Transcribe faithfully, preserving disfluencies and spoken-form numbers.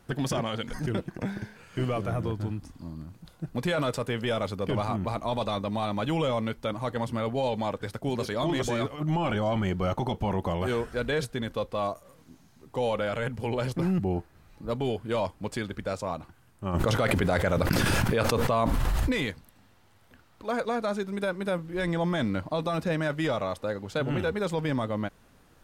kun mä sanoin sen. Kyllä. Hyvältähän tuo tuntuu. No, no. Mutta hienoa, että saatiin vieraan, että vähän, vähän avataan tätä maailmaa. Jule on nyt hakemassa meille Walmartista kultaisia amiiboja. Mario amiiboja koko porukalle. Joo, ja Destiny tota, koodeja Red Bulleista. Mm. Buu. Ja buu, joo, mutta silti pitää saada. Ah. Koska kaikki pitää kerätä. Ja tota, niin. Lähdetään siitä, miten, miten jengillä on mennyt. Aloitetaan nyt hei meidän vieraasta, eikä kun Seppo, mm. miten, miten sulla on viime aikoina mennyt?